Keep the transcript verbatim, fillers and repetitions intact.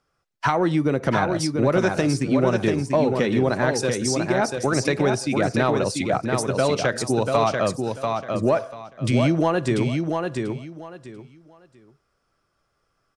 How are you going to come How at us? What are the things that you want to do? Oh, okay, you want to access the C gap? We're going to take away the C gap. Now what else you got? It's the Belichick school of thought of what do you want to do? Do you want to do?